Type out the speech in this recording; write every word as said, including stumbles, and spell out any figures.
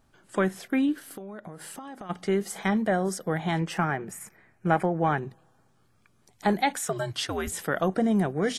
For three, four, or five octaves, handbells or hand chimes. Level one. An excellent choice for opening a worship